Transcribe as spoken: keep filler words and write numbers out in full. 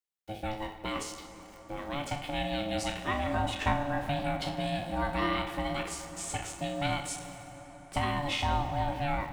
Romantic Canadian music. I'm your host, Trevor Murphy, here to be your guide for the next sixty minutes. Down the show, we'll hear